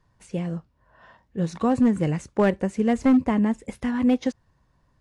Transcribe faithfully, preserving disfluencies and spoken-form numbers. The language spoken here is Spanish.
Los goznes de las puertas y las ventanas estaban hechos